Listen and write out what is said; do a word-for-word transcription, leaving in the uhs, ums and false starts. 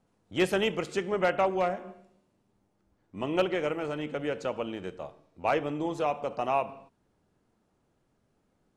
यह शनि वृश्चिक में बैठा हुआ है। मंगल के घर में शनि कभी अच्छा फल नहीं देता। भाई बंधुओं से आपका तनाव